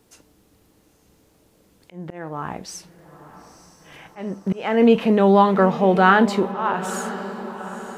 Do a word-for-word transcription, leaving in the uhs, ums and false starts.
in their lives. And the enemy can no longer hold on to us